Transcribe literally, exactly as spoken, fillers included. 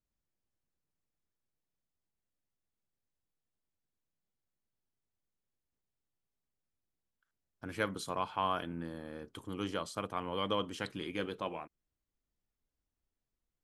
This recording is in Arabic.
انا شايف بصراحة ان التكنولوجيا اثرت على الموضوع دوت بشكل ايجابي طبعا.